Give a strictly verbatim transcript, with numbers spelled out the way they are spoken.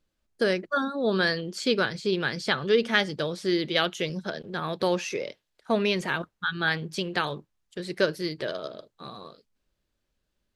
对，跟我们气管系蛮像，就一开始都是比较均衡，然后都学，后面才会慢慢进到就是各自的呃